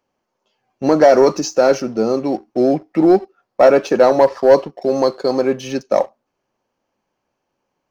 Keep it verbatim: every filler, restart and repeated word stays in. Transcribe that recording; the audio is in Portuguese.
Uma garota está ajudando outro para tirar uma foto com uma câmera digital.